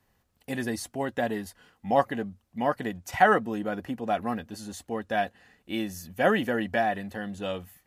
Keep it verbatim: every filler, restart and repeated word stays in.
It is a sport that is marketed marketed terribly by the people that run it. This is a sport that is very, very bad in terms of